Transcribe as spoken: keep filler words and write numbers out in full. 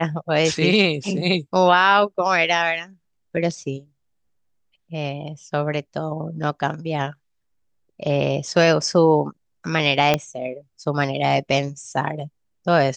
Voy a decir, Sí, sí. wow, ¿cómo era, verdad? Pero sí, eh, sobre todo no cambia eh, su, su manera de ser, su manera de pensar, todo eso.